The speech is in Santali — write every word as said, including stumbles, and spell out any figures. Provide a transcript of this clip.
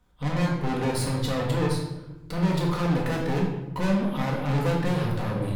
ᱟᱢᱟᱜ ᱯᱳᱭᱞᱳ ᱥᱚᱧᱪᱚᱭ ᱡᱚᱥ ᱛᱚᱵᱮ ᱡᱚᱠᱷᱟ ᱞᱮᱠᱟᱛᱮ ᱠᱚᱢ ᱟᱨ ᱟᱞᱜᱟᱛᱮ ᱦᱟᱛᱟᱣ ᱢᱮ ᱾